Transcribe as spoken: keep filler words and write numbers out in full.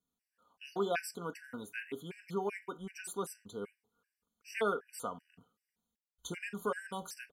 All we ask in return is that if you enjoyed what you just listened to, share it with someone. Tune in for our next